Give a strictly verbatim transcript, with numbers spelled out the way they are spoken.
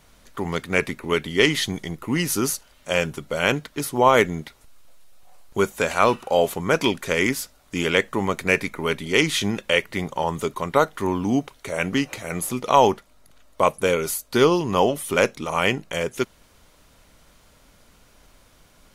Electromagnetic radiation increases and the band is widened. With the help of a metal case, the electromagnetic radiation acting on the conductor loop can be cancelled out, but there is still no flat line at the